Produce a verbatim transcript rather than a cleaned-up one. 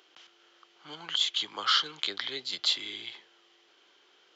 мультики машинки для детей